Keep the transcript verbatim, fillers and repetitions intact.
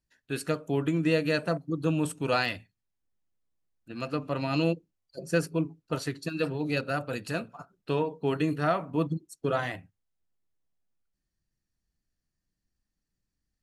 तो इसका कोडिंग दिया गया था बुद्ध मुस्कुराए। मतलब परमाणु सक्सेसफुल प्रशिक्षण जब हो गया था परीक्षण, तो कोडिंग था बुद्ध मुस्कुराए।